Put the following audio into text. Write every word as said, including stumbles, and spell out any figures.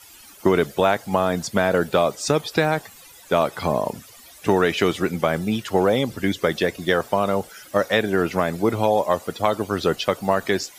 Go to black minds matter dot substack dot com. Touré Show is written by me, Touré, and produced by Jackie Garofano. Our editor is Ryan Woodhull. Our photographers are Chuck Marcus